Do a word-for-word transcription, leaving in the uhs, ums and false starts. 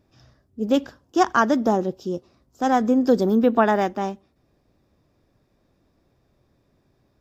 ये देख क्या आदत डाल रखी है, सारा दिन तो जमीन पे पड़ा रहता है।